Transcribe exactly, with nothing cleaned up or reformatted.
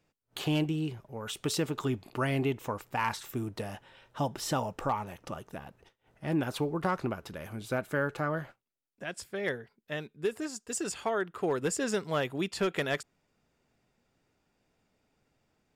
candy or specifically branded for fast food to help sell a product like that. And that's what we're talking about today. Is that fair, Tyler? That's fair. And this is this is hardcore. This isn't like we took an ex